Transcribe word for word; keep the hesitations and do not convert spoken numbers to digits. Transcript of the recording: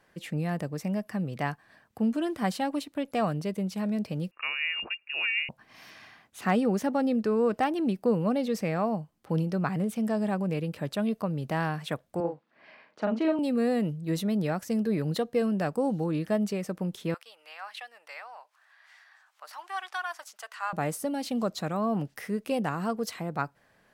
중요하다고 생각합니다. 공부는 다시 하고 싶을 때 언제든지 하면 되니까. 사이오사 번님도 따님 믿고 응원해주세요. 본인도 많은 생각을 하고 내린 결정일 겁니다 하셨고, 정재용님은 요즘엔 여학생도 용접 배운다고 모 일간지에서 본 기억이 있네요 하셨는데요. 뭐 성별을 떠나서 진짜 다 말씀하신 것처럼 그게 나하고 잘 맞,